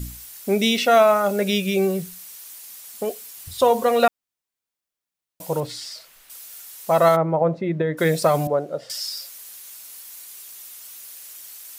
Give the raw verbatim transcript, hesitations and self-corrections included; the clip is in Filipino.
hindi siya nagiging sobrang lahat cross para ma-consider ko yung someone as